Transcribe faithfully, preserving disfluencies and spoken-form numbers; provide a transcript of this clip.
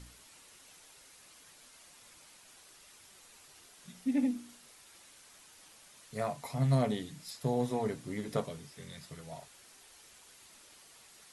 いや、かなり想像力豊かですよね、それは。